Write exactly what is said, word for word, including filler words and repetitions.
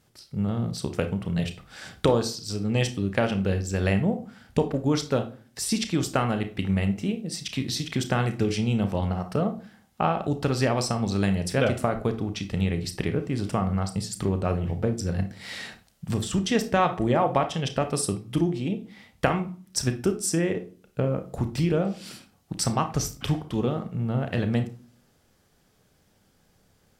на съответното нещо. Тоест, за да нещо да кажем да е зелено, то поглъща всички останали пигменти, всички, всички останали дължини на вълната, а отразява само зеления цвят да. И това е което очите ни регистрират и затова на нас ни се струва даден обект зелен. В случая с тази боя обаче нещата са други. Там цветът се а, кодира от самата структура на елемент.